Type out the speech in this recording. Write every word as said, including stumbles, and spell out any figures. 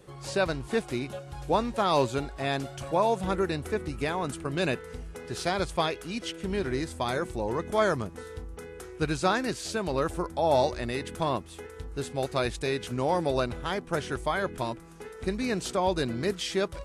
seven fifty, one thousand, and twelve fifty gallons per minute to satisfy each community's fire flow requirements. The design is similar for all N H pumps. This multi-stage normal and high-pressure fire pump can be installed in midship